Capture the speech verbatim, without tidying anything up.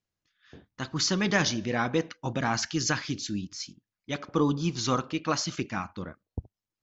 Tak už se mi daří vyrábět obrázky zachycující, jak proudí vzorky klasifikátorem.